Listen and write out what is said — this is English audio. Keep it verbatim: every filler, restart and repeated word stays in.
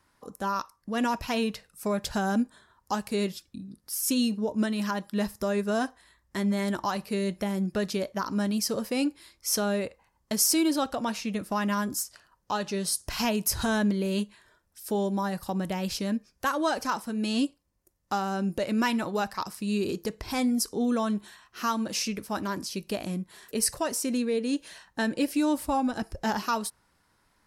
that when I paid for a term, I could see what money had left over, and then I could then budget that money sort of thing. So as soon as I got my student finance, I just paid termly for my accommodation. That worked out for me, um, but it may not work out for you. It depends all on how much student finance you're getting. It's quite silly, really. Um, if you're from a, a house